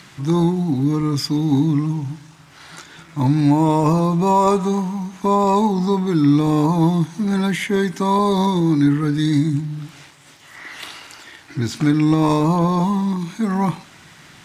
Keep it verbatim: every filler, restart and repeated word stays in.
عبده ورسوله أما بعد فأعوذ بالله من الشيطان الرجيم بسم الله الرحمن